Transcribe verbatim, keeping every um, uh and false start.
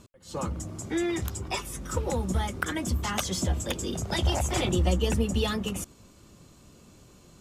Suck. Mm, it's cool, but I'm into faster stuff lately. Like Xfinity, that gives me beyond gigs.